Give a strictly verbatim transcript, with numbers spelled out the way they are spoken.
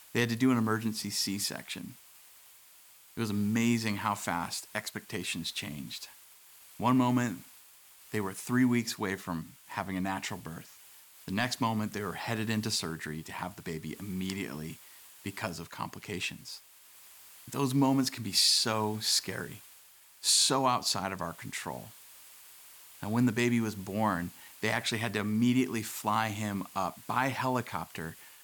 They had to do an emergency C-section. It was amazing how fast expectations changed. One moment, they were three weeks away from having a natural birth. The next moment, they were headed into surgery to have the baby immediately because of complications. Those moments can be so scary, so outside of our control. And when the baby was born, they actually had to immediately fly him up by helicopter